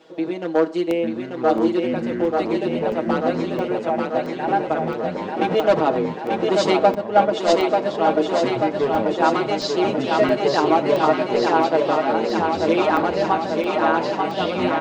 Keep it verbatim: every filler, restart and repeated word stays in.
বিভিন্ন মসজিদে বিভিন্ন মসজিদের কাছে পড়তে গেলে আমরা বাধা গেলে বাধা নানান বিভিন্ন ভাবে কিন্তু সেই কথাগুলো আমরা সেই কথা শোনাবো সেই কথা শোনাবো আমাদের সেই আমাদের আমাদের আমাদের আশা সেই আমাদের সেই আশা আমাদের